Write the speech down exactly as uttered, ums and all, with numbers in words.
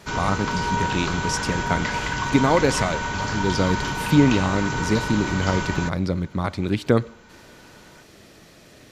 Ware, die ich wieder reinvestieren kann. Genau deshalb machen wir seit vielen Jahren sehr viele Inhalte gemeinsam mit Martin Richter.